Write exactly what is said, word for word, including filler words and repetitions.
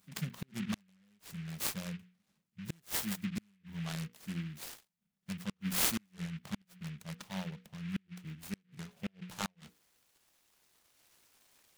I concluded my narration and said, "This is the being whom I have chosen, and for whose fear and punishment I call upon you to exert your whole power."